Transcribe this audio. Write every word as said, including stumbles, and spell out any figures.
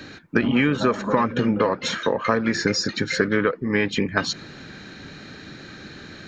The use of quantum dots for highly sensitive cellular imaging has